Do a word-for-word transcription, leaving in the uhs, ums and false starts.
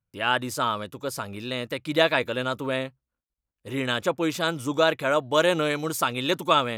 त्या दिसा हांवें तुका सांगिल्लें तें कित्याक आयकलें ना तुवें? रिणाच्या पयशांन जुगार खेळप बरें न्हय म्हूण सांगिल्लें तुका हांवें.